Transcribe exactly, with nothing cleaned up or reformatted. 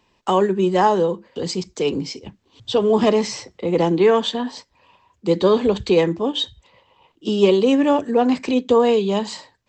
ha olvidado su existencia. Son mujeres grandiosas de todos los tiempos y el libro lo han escrito ellas